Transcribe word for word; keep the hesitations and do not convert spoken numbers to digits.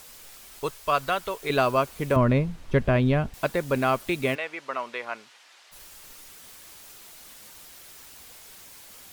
ਉਤਪਾਦਾਂ ਤੋਂ ਇਲਾਵਾ ਖਿਡੌਣੇ, ਚਟਾਈਆਂ ਅਤੇ ਬਨਾਵਟੀ ਗਹਿਣੇ ਵੀ ਬਣਾਉਂਦੇ ਹਨ।